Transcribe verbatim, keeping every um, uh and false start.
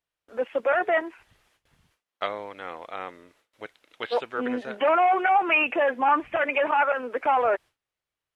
The Suburban. Oh, no. Um, what, which well, Suburban is that? Don't all know me, because Mom's starting to get hot on the collar.